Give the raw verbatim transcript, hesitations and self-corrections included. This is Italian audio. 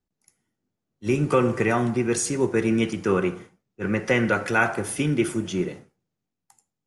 Lincoln creò un diversivo per i mietitori, permettendo a Clark e Finn di fuggire.